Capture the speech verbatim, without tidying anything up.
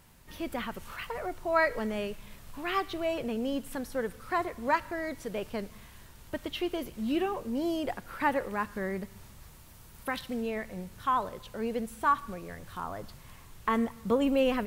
kid to have a credit report when they graduate and they need some sort of credit record so they can, but the truth is you don't need a credit record freshman year in college or even sophomore year in college. And believe me,